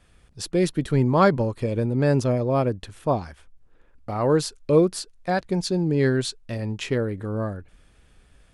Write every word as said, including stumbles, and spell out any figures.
The space between my bulkhead and the men's I allotted to five: Bowers, Oates, Atkinson, Mears, and Cherry Garrard.